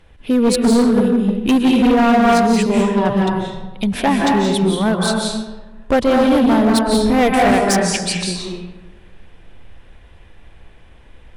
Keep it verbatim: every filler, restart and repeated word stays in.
He was gloomy, even beyond his usual habit. In fact, he was morose. But in him I was prepared for eccentricity.